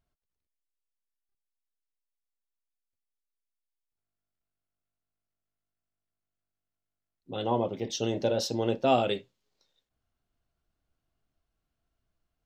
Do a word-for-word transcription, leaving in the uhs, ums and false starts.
Ma no, ma perché ci sono interessi monetari.